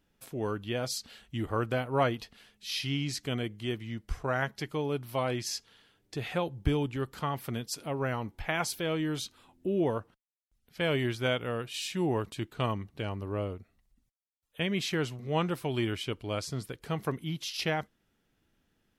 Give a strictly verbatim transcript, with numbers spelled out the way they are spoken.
Ford, yes, you heard that right. She's going to give you practical advice to help build your confidence around past failures or failures that are sure to come down the road. Amy shares wonderful leadership lessons that come from each chapter.